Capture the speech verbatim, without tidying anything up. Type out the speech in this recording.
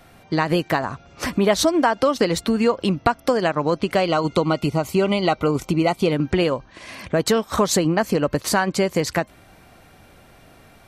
la década. Mira, son datos del estudio Impacto de la robótica y la automatización en la productividad y el empleo. Lo ha hecho José Ignacio López Sánchez, es